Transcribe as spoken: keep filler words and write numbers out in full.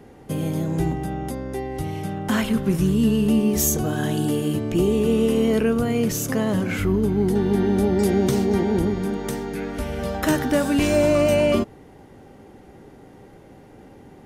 О любви своей первой скажу, когда в лет